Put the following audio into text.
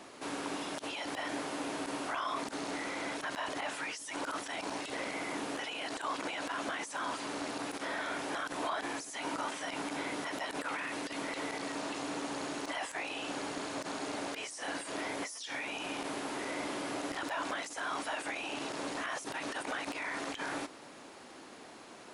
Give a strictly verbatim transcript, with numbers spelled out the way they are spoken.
He had been wrong about every single thing that he had told me about myself. Not one single thing had been correct. Every piece of history about myself, every aspect of my character